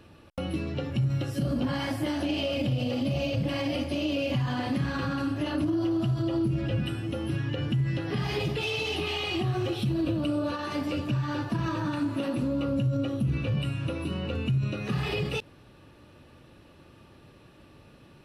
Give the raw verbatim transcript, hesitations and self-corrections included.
सुबह सवेरे लेकर तेरा नाम प्रभु, करते हैं हम शुरू आज का काम प्रभु।